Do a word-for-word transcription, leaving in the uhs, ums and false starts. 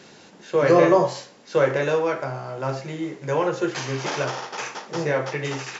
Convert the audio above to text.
So I tell so I tell her what uh lastly that one also she get it lah say after this